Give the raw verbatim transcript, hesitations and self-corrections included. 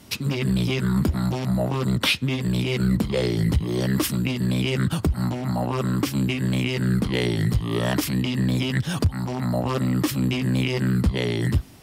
Neben jedem Bummeln, neben jedem Plellen, neben jedem Bummeln, neben jedem Plellen, neben jedem Bummeln, neben jedem Plellen.